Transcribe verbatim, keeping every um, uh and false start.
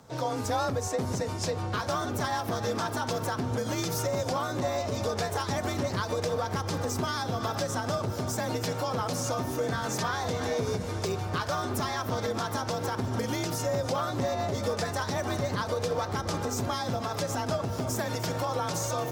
Come tell me, say, say, say, I don't tire for the matter, but I believe, say, one day it go better. Every day I go to work, I put a smile on my face. I know, send if you call, I'm suffering and smiling. Eh, eh. I don't tire for the matter, but I believe, say, one day it go better. Every day I go to work, I put a smile on my face. I know, send if you call, I'm suffering.